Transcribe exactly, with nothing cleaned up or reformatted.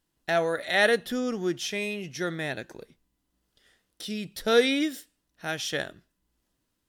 our attitude would change dramatically. Ki toiv Hashem.